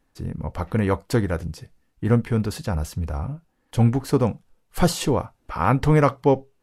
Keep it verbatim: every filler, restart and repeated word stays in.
뭐 박근혜 역적이라든지 이런 표현도 쓰지 않았습니다. 종북소동, 파쇼와 반통일학법